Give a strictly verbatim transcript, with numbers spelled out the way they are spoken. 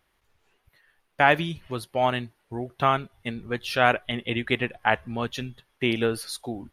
Pavey was born in Wroughton in Wiltshire and educated at Merchant Taylors' School.